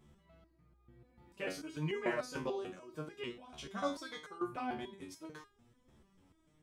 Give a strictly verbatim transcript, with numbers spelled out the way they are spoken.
Okay, so there's a new mana symbol in Oath of the Gatewatcher. It kind of looks like a curved diamond. It's the